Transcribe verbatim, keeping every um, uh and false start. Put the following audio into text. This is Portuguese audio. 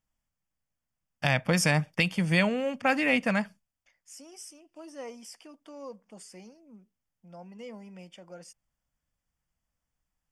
É, pois é. Tem que ver um pra direita, né? Sim, sim, pois é, isso que eu tô, tô sem nome nenhum em mente agora.